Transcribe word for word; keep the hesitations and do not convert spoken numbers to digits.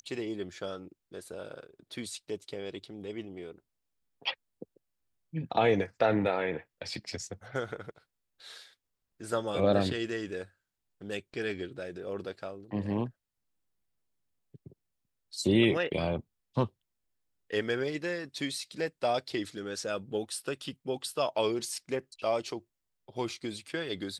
Ci değilim şu an. Mesela tüy siklet kemeri kimde bilmiyorum. Aynı. Ben de aynı açıkçası. Zamanında Öğren. şeydeydi. McGregor'daydı. Orada kaldım Hı yani. hı. İyi Ama yani. Hı. M M A'de tüy siklet daha keyifli. Mesela boksta, kickboksta ağır siklet daha çok hoş gözüküyor ya